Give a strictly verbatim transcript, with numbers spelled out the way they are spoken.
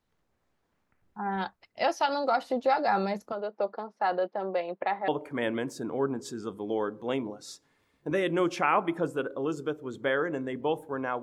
Ah, eu só não gosto de jogar, mas quando eu tô cansada também para all the commandments and ordinances of the Lord blameless. And they had no child because that Elizabeth was barren, and they both were now